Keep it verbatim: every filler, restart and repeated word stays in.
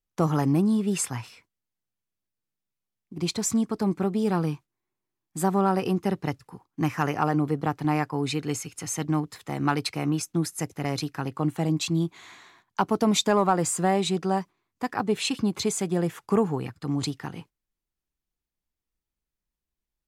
Tohle není výslech. Když to s ní potom probírali, zavolali interpretku, nechali Alenu vybrat, na jakou židli si chce sednout v té maličké místnůstce, které říkali konferenční, a potom štelovali své židle, tak aby všichni tři seděli v kruhu, jak tomu říkali.